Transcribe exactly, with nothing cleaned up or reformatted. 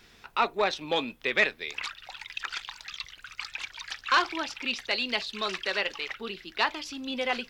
Aguas Monteverde. Aguas cristalinas Monteverde, purificadas y mineralizadas.